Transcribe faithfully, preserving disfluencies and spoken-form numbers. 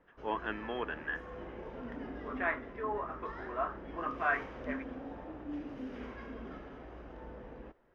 or and more than that? Well, James, if you're a footballer, you want to play every